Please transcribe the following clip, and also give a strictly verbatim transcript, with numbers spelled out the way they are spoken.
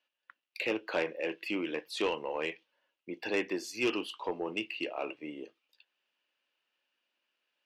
Kelkajn el tiuj lecionoj mi tre dezirus komuniki al vi.